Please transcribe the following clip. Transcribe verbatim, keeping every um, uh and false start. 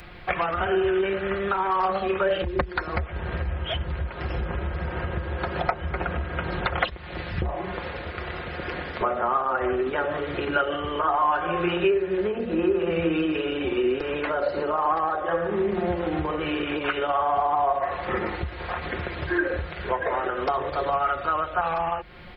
وداعيا إلى الله بإذنه وسراجا منيرا. وقال الله تبارك وتعالى